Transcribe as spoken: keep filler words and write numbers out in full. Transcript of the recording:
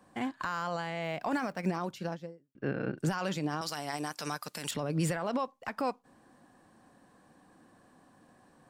ale ona ma tak naučila, že e, záleží naozaj aj na tom, ako ten človek vyzerá, lebo ako